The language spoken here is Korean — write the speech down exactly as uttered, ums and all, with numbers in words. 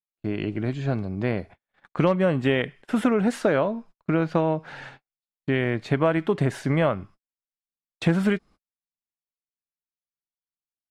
얘기를 해주셨는데, 그러면 이제 수술을 했어요. 그래서 이제 재발이 또 됐으면 재수술이